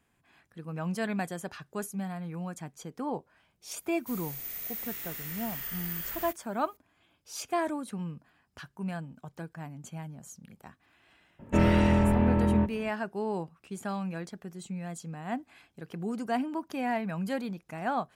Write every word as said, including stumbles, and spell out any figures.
그리고 명절을 맞아서 바꿨으면 하는 용어 자체도 시댁으로 꼽혔더군요. 음, 처가처럼 시가로 좀 바꾸면 어떨까 하는 제안이었습니다. 자, 선물도 준비해야 하고 귀성 열차표도 중요하지만 이렇게 모두가 행복해야 할 명절이니까요.